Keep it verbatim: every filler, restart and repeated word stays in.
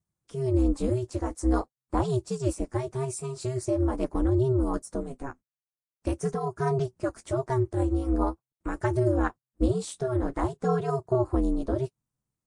きゅうねんじゅういちがつの第一次世界大戦終戦までこの任務を務めた。鉄道管理局長官退任後、マカドゥは民主党の大統領候補ににどり